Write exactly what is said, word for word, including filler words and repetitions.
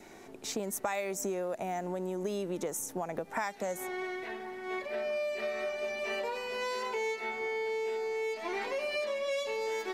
She inspires you, and when you leave, you just want to go practice.